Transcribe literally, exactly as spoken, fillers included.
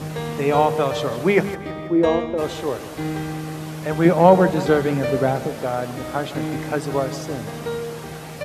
They all fell short. We, we all fell short. And we all were deserving of the wrath of God and the punishment because of our sin.